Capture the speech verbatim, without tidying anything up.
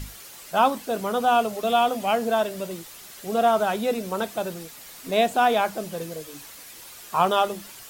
ராவுத்தர் மனதாலும் உடலாலும் வாழ்கிறார் என்பதை உணராத ஐயரின் மனக்கதவு லேசாய் ஆட்டம் தருகிறது. ஆனாலும்